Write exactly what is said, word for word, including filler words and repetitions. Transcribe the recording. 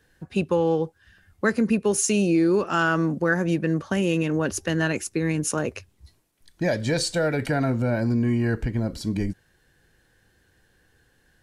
People, where can people see you? Um, where have you been playing, and what's been that experience like? Yeah, just started kind of uh, in the new year, picking up some gigs.